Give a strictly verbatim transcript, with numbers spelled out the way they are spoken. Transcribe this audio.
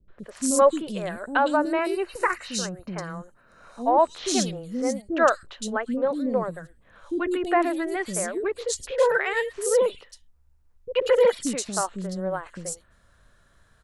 the smoky air of a manufacturing town, all chimneys and dirt like Milton Northern, would be better than this air, which is pure and sweet. If it is too soft and relaxing.